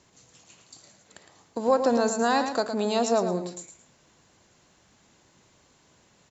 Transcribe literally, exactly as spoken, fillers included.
Вот она знает как меня зовут.